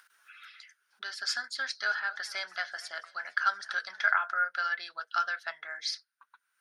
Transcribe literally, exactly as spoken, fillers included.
Does the sensor still have the same deficit when it comes to interoperability with other vendors?